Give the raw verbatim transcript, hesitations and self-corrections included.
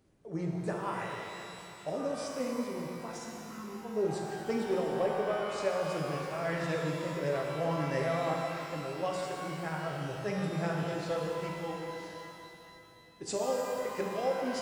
We die. All those things we're fussing through, all those things we don't like about ourselves, and desires that we think that are wrong and they are, and the lust that we have, and the things we have against other people. It's all, it can all be